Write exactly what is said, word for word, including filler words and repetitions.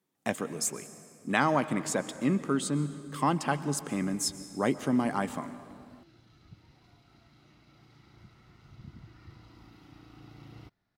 effortlessly. Now I can accept in-person, contactless payments right from my iPhone.